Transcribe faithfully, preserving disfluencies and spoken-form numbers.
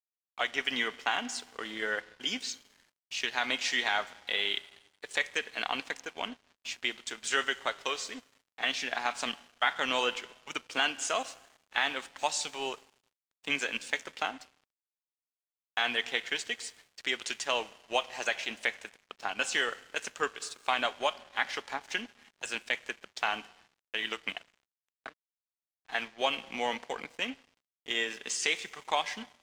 are given your plants or your leaves, you should have, make sure you have a affected and unaffected one. You should be able to observe it quite closely, and you should have some background knowledge of the plant itself and of possible things that infect the plant and their characteristics to be able to tell what has actually infected the plant. That's your that's the purpose, to find out what actual pathogen has infected the plant that you're looking at. And one more important thing is a safety precaution